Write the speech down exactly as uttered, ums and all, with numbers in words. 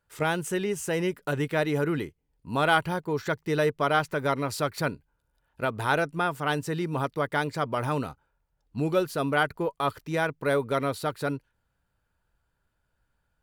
फ्रान्सेली सैनिक अधिकारीहरूले मराठाको शक्तिलाई परास्त गर्न सक्छन् र भारतमा फ्रान्सेली महत्त्वाकांक्षा बढाउन मुगल सम्राटको अख्तियार प्रयोग गर्न सक्छन्।